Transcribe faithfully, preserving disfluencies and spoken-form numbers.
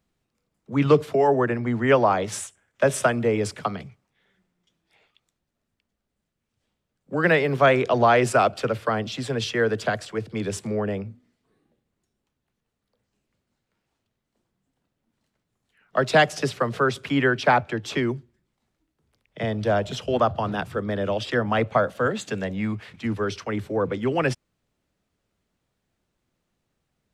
we look forward and we realize that Sunday is coming. We're going to invite Eliza up to the front. She's going to share the text with me this morning. Our text is from First Peter chapter two. And uh, just hold up on that for a minute. I'll share my part first, and then you do verse twenty-four. But you'll want to